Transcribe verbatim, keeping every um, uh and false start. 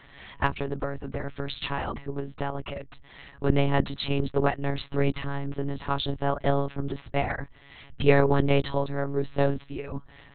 after the birth of their first child, who was delicate. When they had to change the wet nurse three times and Natasha fell ill from despair, Pierre one day told her of Rousseau's view.